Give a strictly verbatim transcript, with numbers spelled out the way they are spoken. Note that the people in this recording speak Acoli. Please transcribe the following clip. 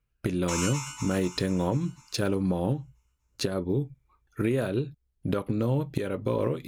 pi lonyo ma ite ngom calo moo, jabu, ryal, dok nongo pyera aboro